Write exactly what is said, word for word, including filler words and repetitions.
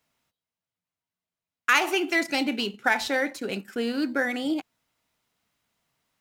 I think there's going to be pressure to include Bernie